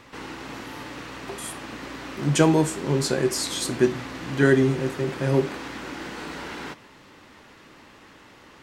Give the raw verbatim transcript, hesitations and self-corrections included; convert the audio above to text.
Jumbo on site, it's just a bit dirty, I think, I hope.